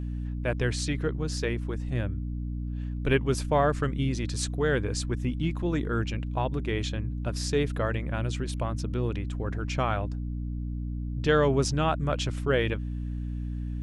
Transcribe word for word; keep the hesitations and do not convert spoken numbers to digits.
that their secret was safe with him. But it was far from easy to square this with the equally urgent obligation of safeguarding Anna's responsibility toward her child. Darrow was not much afraid of